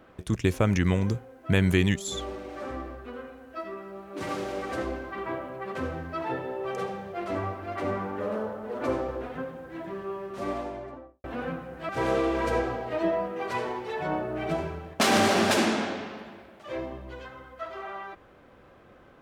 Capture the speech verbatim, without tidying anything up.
toutes les femmes du monde, même Vénus.